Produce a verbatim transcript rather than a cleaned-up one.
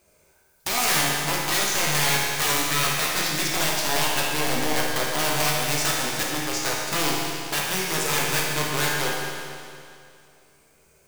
He was an executive director